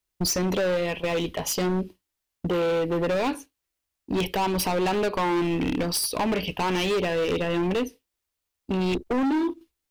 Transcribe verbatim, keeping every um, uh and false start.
un centro de rehabilitación de, de drogas, y estábamos hablando con los hombres que estaban ahí, era de, era de hombres, y uno